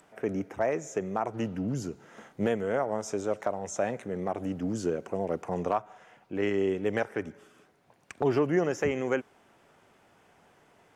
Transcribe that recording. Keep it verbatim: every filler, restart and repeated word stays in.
mercredi treize, c'est mardi douze, même heure, hein, seize heures quarante-cinq, mais mardi douze, et après on reprendra les, les mercredis. Aujourd'hui, on essaye une nouvelle